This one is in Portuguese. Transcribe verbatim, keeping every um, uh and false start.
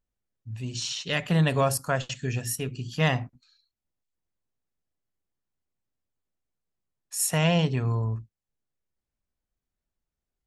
Vixe, é aquele negócio que eu acho que eu já sei o que que é. Sério?